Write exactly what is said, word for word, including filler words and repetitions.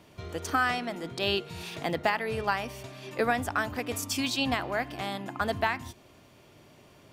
The time and the date and the battery life. It runs on Cricut's two G network, and on the back